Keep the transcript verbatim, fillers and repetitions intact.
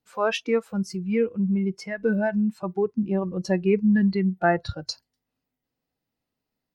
Vorsteher von Zivil- und Militärbehörden verboten ihren Untergebenen den Beitritt.